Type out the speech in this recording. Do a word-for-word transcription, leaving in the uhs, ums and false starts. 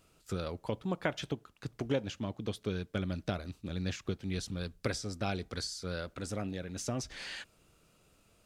за окото, макар че тук, като погледнеш малко, доста е елементарен, нали, нещо, което ние сме пресъздали през, през ранния Ренесанс.